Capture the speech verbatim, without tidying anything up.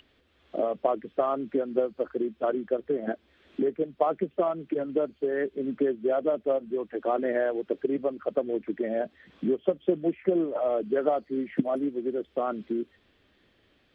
पाकिस्तान के अंदर खरीदारी करते हैं, लेकिन पाकिस्तान के अंदर से इनके ज़्यादातर जो ठिकाने हैं वो तकरीबन ख़त्म हो चुके हैं। जो सबसे मुश्किल जगह थी शुमाली वज़ीरिस्तान की,